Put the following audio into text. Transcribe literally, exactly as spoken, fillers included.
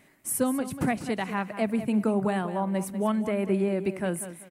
So much pressure to have everything go well on this one day of the year because